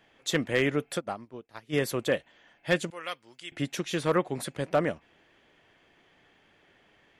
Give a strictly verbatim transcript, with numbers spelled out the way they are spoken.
친 베이루트 남부 다히에 소재 헤즈볼라 무기 비축시설을 공습했다며